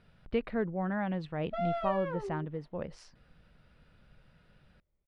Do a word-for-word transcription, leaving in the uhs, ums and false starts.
Dick heard Warner on his right, and he followed the sound of his voice.